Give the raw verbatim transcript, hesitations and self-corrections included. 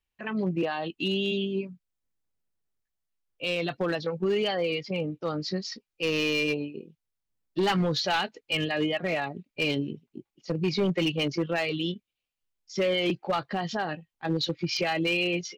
Guerra Mundial y eh, la población judía de ese entonces, eh, la Mossad en la vida real, el Servicio de Inteligencia israelí, se dedicó a cazar a los oficiales